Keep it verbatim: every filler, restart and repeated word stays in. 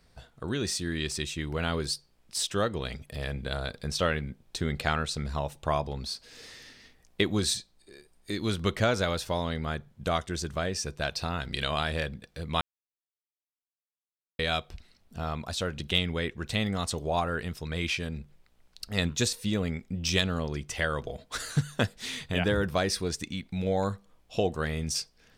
a really serious issue when I was struggling and uh, and starting to encounter some health problems. It was it was because I was following my doctor's advice at that time. You know, I had my way up. Um, I started to gain weight, retaining lots of water, inflammation, and just feeling generally terrible. and yeah. Their advice was to eat more whole grains,